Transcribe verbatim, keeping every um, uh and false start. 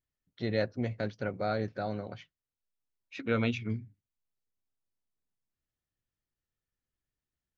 direto no mercado de trabalho e tal, não. Acho que geralmente